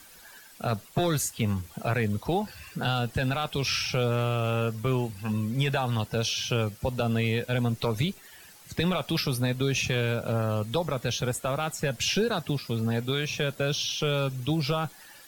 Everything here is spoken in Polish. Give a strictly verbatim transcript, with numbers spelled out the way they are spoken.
polskim rynku. Ten ratusz był niedawno też poddany remontowi. W tym ratuszu znajduje się dobra też restauracja. Przy ratuszu znajduje się też duża